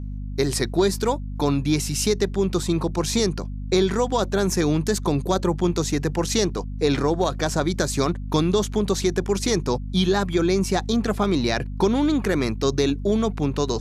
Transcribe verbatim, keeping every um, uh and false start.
el secuestro con diecisiete punto cinco por ciento, el robo a transeúntes con cuatro punto siete por ciento, el robo a casa-habitación con dos punto siete por ciento y la violencia intrafamiliar con un incremento del uno punto dos por ciento.